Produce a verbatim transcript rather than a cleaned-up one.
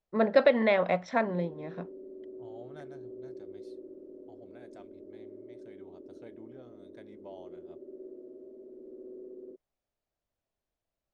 มันก็เป็นแนวแอคชั่นอะไรอย่างเงี้ยค่ะอ๋อน่าน่าจะน่าจะไม่อ๋อผมน่าจะจำผิดไม่ไม่เคยดูครับแต่เคยดูเรื่องการนิบอลนะครับ